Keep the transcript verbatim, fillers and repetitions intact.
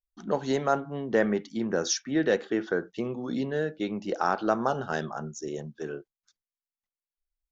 noch jemanden, der mit ihm das Spiel der Krefeld Pinguine gegen die Adler Mannheim ansehen will.